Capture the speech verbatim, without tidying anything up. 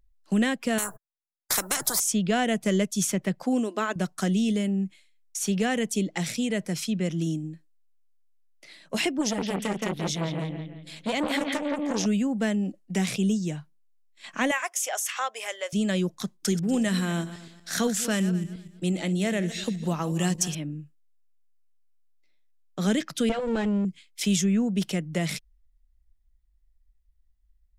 هناك خبأت السيجارة التي ستكون بعد قليل سيجارتي الأخيرة في برلين. أحب جاكيتات الرجال لأنها تملك جيوباً داخلية، على عكس أصحابها الذين يقطبونها خوفاً من أن يرى الحب عوراتهم. غرقت يوماً في جيوبك الداخلية.